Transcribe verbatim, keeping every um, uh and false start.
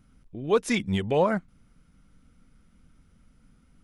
What's eating you, boy?